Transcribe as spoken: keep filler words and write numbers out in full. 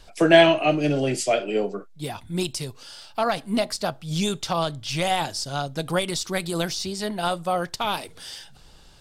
For now, I'm going to lean slightly over. Yeah, me too. All right, next up, Utah Jazz, uh, the greatest regular season of our time.